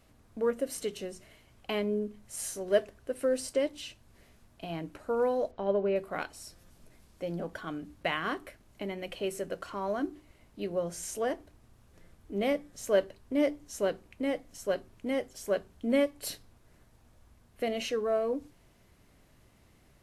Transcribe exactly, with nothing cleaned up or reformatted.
worth of stitches and slip the first stitch and purl all the way across. Then you'll come back, and in the case of the column, you will slip, knit, slip, knit, slip, knit, slip, knit, slip, knit, finish your row,